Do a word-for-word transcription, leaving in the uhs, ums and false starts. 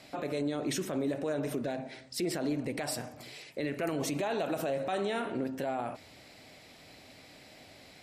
pequeños y sus familias puedan disfrutar sin salir de casa. En el plano musical, la Plaza de España, nuestra